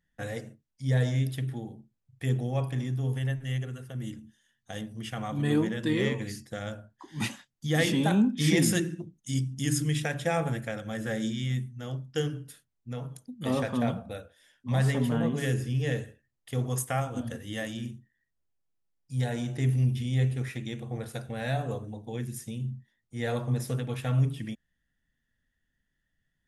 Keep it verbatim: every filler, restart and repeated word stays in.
né? E aí, tipo, pegou o apelido Ovelha Negra da família. Aí me chamavam de Meu Ovelha Negra e Deus. tal. E aí tá, e isso, Gente. e isso me chateava, né, cara? Mas aí não tanto. Não me chateava, Aham. claro. Mas Nossa, aí tinha uma mas. guriazinha que eu gostava, cara. Hum. E aí, e aí teve um dia que eu cheguei pra conversar com ela, alguma coisa assim, e ela começou a debochar muito de mim.